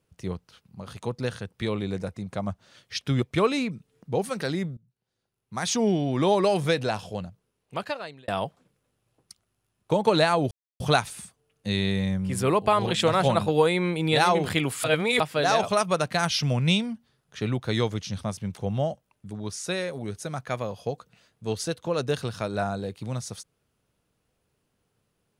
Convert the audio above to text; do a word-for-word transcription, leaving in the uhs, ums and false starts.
מרחיקות לכת, פיולי לדעתי עם כמה שטויות. פיולי, באופן כללי, משהו לא, לא עובד לאחרונה. מה קרה עם לאו? קודם כל, לאו הוא חולף. כי זו לא פעם ראשונה שאנחנו רואים עניינים עם חילוף. לאו הוא חולף בדקה ה-שמונים, כשלוקה יוביץ' נכנס במקומו, והוא עושה, הוא יוצא מהקו הרחוק, ועושה את כל הדרך לך לכיוון הספסל.